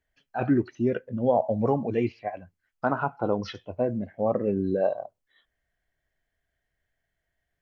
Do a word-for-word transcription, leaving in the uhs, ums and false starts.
قابله كتير إن هو عمرهم قليل فعلًا، فأنا حتى لو مش هاستفاد من حوار ال